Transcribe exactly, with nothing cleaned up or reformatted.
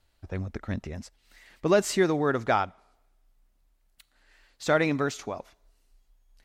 thing with the Corinthians. But let's hear the word of God. Starting in verse twelve.